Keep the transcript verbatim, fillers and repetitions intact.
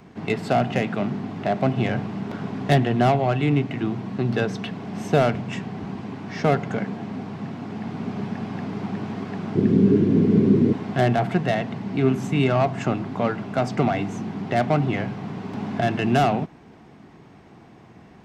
a search icon. Tap on here, and now all you need to do is just search shortcut, and after that you will see an option called customize. Tap on here, and now